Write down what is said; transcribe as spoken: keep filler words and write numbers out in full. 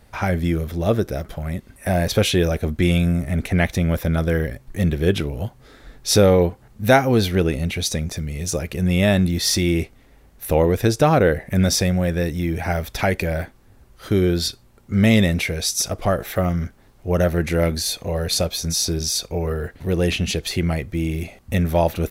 high view of love at that point, uh, especially like of being and connecting with another individual. So that was really interesting to me, is like in the end, you see Thor with his daughter in the same way that you have Taika, whose main interests, apart from whatever drugs or substances or relationships he might be involved with